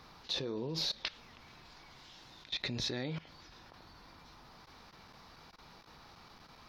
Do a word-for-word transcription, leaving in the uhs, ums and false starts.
tools, as you can see.